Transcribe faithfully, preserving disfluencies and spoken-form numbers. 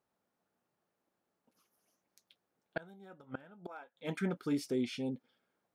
And then you have the Man in Black entering the police station,